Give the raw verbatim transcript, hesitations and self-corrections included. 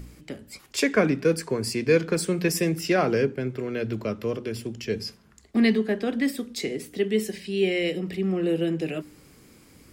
Ce calități consider că sunt esențiale pentru un educator de succes? Un educator de succes trebuie să fie, în primul rând,